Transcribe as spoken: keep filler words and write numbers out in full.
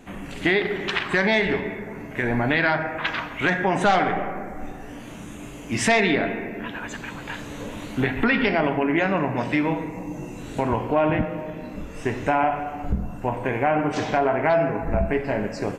Que sean ellos que de manera responsable y seria le expliquen a los bolivianos los motivos por los cuales se está postergando, se está alargando la fecha de elección.